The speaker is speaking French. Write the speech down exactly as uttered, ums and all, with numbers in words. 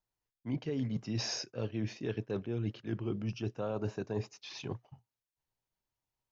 Michaïlídis a réussi à rétablir l'équilibre budgétaire de cette institution.